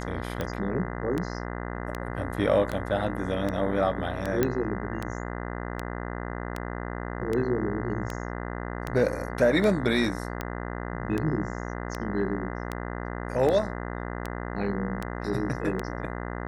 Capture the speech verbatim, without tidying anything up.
مش فاكر مين بويز كان في اه كان في حد زمان قوي يلعب معايا. بويز ولا بريز؟ بويز ولا بريز؟ ب... تقريبا بريز. بريز اسمه بريز. هو ايوه بريز ايوه